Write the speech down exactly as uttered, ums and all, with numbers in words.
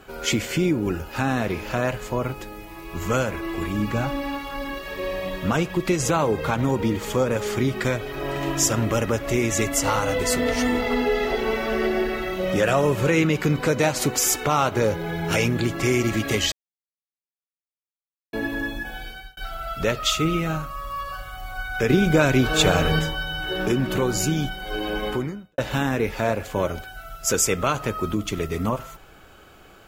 și fiul Harry Hereford, văr cu riga, mai cutezau ca nobili fără frică să îmbărbăteze țara de sub jug. Era o vreme când cădea sub spadă a Engliterii viteji. De aceea, Riga Richard, într-o zi, punând pe Harry Hereford să se bată cu ducele de Norfolk,